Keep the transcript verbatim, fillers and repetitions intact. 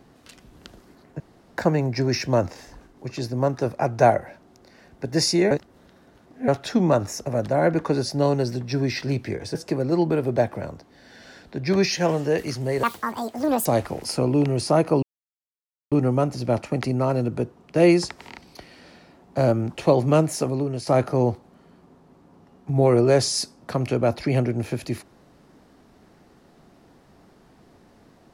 the coming Jewish month, which is the month of Adar. But this year, there are two months of Adar because it's known as the Jewish leap year. So let's give a little bit of a background. The Jewish calendar is made up of a lunar cycle. So lunar cycle, lunar month is about twenty-nine and a bit days. Um, twelve months of a lunar cycle, more or less, come to about three hundred fifty